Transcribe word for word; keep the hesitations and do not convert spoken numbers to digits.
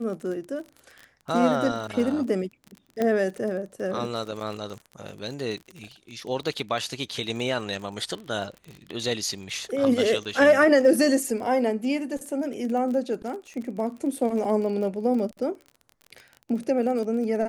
adıydı. Diğeri de Peri Ha, mi demek? Evet, evet, evet. anladım anladım. Ha, Ben de iş- oradaki baştaki kelimeyi anlayamamıştım da özel isimmiş E, e, anlaşıldı a- şimdi. aynen özel isim, aynen. Diğeri de sanırım İrlandacadan. Çünkü baktım sonra anlamına bulamadım. Muhtemelen oranın yerel